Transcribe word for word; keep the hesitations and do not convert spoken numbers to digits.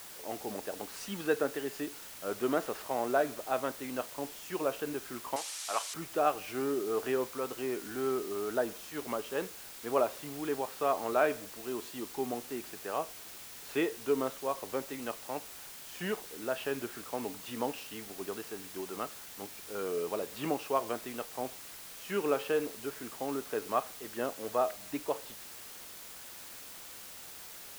en commentaire. Donc si vous êtes intéressé, euh, demain ça sera en live à vingt et une heures trente sur la chaîne de Fulcran. Alors plus tard je euh, réuploaderai le euh, live sur ma chaîne. Mais voilà, si vous voulez voir ça en live, vous pourrez aussi euh, commenter, et cetera. C'est demain soir, vingt et une heures trente, sur la chaîne de Fulcran. Donc dimanche, si vous regardez cette vidéo demain. Donc euh, voilà, dimanche soir, vingt et une heures trente, sur la chaîne de Fulcran, le treize mars, eh bien on va décortiquer